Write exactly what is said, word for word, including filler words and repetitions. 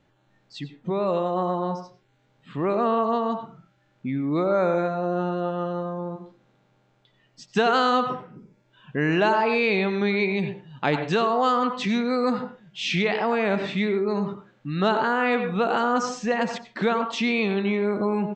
Support from your world. Stop lying me. I don't want to share with you. My verses continue.